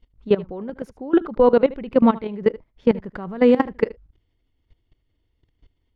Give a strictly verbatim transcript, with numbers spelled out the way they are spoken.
என் பொண்ணுக்கு ஸ்கூலுக்கு போகவே பிடிக்க மாட்டேங்குது. எனக்கு கவலையா இருக்கு.